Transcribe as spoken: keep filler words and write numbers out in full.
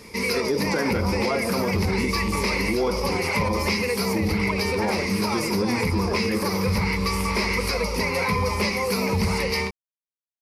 Every time that the word comes out of the list is what it costs to just release the negative.